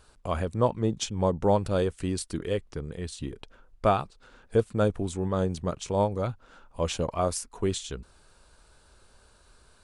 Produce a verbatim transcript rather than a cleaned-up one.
I have not mentioned my Bronte affairs to Acton as yet, but if Naples remains much longer, I shall ask the question.